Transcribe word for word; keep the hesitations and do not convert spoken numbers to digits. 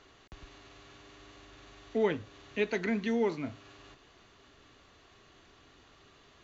Ой, это грандиозно.